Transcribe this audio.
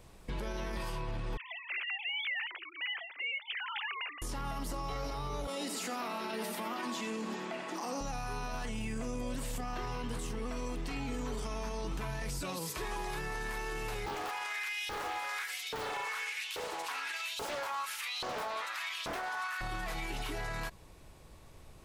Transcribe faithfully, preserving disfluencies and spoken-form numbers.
Times I'll always try to find you. I'll lie to you to find the truth that you hold back. So stay.